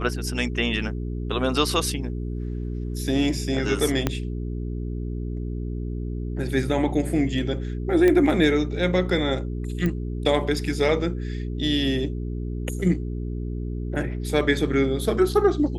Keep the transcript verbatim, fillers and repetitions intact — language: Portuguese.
parece que você não entende, né? Pelo menos eu sou assim, né? Sim, sim, Às vezes. exatamente. Às vezes dá uma confundida, mas ainda é maneiro, é bacana dar uma pesquisada e ai, saber sobre, sobre, sobre as